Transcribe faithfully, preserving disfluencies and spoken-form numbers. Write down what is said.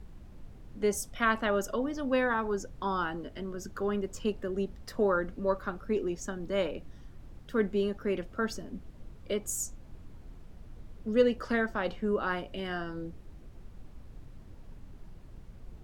this path I was always aware I was on and was going to take the leap toward more concretely someday, toward being a creative person. It's really clarified who I am